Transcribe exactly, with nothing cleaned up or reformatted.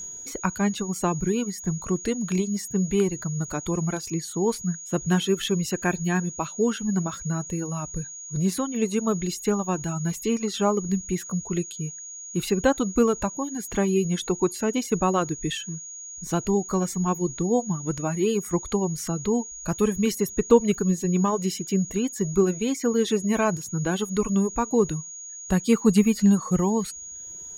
оканчивался обрывистым, крутым глинистым берегом, на котором росли сосны с обнажившимися корнями, похожими на мохнатые лапы. Внизу нелюдимо блестела вода, настеялись жалобным писком кулики. И всегда тут было такое настроение, что хоть садись и балладу пиши. Зато около самого дома, во дворе и фруктовом саду, который вместе с питомниками занимал десятин тридцать, было весело и жизнерадостно даже в дурную погоду. Таких удивительных роз,